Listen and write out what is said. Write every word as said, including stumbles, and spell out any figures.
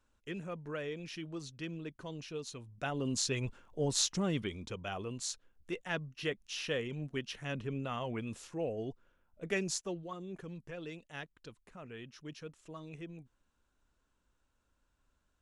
In her brain she was dimly conscious of balancing, or striving to balance, the abject shame which had him now in thrall, against the one compelling act of courage which had flung him